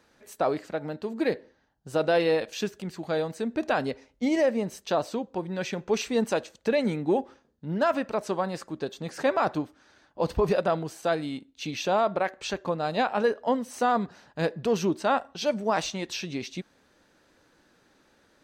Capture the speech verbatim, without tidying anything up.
stałych fragmentów gry. Zadaję wszystkim słuchającym pytanie, ile więc czasu powinno się poświęcać w treningu na wypracowanie skutecznych schematów? Odpowiada mu z sali cisza, brak przekonania, ale on sam dorzuca, że właśnie trzydzieści.